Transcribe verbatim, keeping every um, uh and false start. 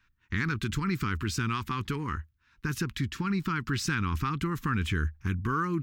And up to twenty-five percent off outdoor. That's up to twenty-five percent off outdoor furniture at burrow